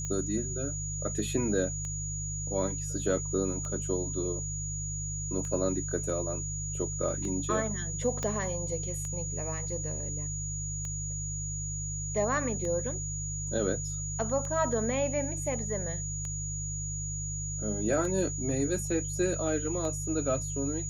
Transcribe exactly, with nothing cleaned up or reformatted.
sıcaklığı değil de ateşin de o anki sıcaklığının kaç olduğunu falan dikkate alan çok daha ince. Aynen, çok daha ince, kesinlikle bence de öyle. Devam ediyorum. Evet. Avokado meyve mi sebze mi? Yani meyve sebze ayrımı aslında gastronomik